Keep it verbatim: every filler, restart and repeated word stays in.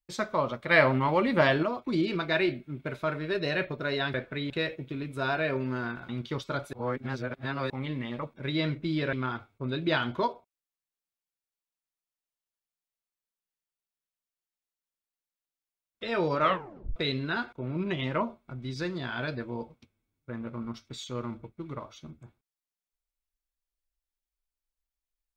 Stessa cosa, crea un nuovo livello. Qui magari per farvi vedere potrei anche utilizzare una inchiostrazione con il nero, riempire ma con del bianco. E ora penna con un nero a disegnare, devo prendere uno spessore un po' più grosso.